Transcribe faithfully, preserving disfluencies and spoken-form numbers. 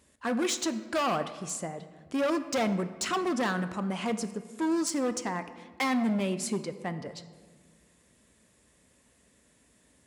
"I wish to God," he said, "the old den would tumble down upon the heads of the fools who attack and the knaves who defend it."